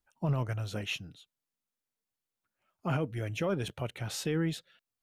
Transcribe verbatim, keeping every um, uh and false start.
on organizations. I hope you enjoy this podcast series